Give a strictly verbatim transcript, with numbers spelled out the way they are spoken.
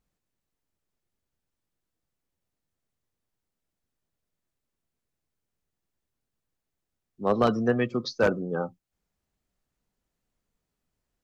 Vallahi dinlemeyi çok isterdim ya.